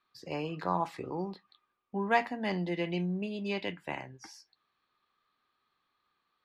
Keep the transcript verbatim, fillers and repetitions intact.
A. Garfield, who recommended an immediate advance.